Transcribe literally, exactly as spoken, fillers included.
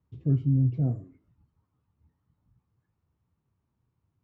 the person in town.